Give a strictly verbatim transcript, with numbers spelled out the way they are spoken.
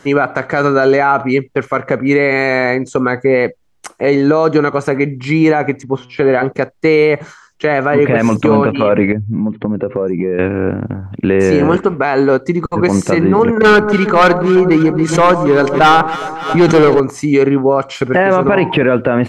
veniva attaccata dalle api per far capire, insomma, che è l'odio è una cosa che gira, che ti può succedere anche a te, cioè varie Ok, molto questioni. metaforiche, molto metaforiche eh, Sì, è molto le, bello. Ti dico le che se puntate di non Black ti ricordi degli episodi, in realtà io te lo consiglio il rewatch Eh, perché ma sono parecchio in realtà mi